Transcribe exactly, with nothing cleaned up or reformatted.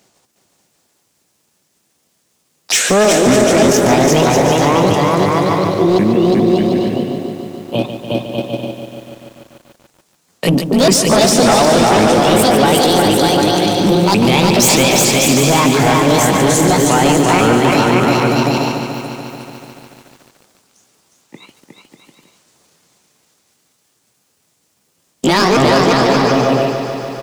This question is like again says that this is the fire. No, no, no.